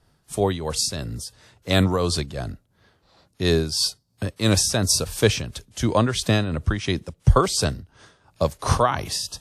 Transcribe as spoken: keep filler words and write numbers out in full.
for your sins and rose again is, in a sense, sufficient to understand and appreciate the person of Christ